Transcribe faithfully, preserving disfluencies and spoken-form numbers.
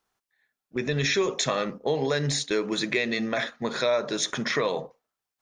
Within a short time, all Leinster was again in MacMurchada's control.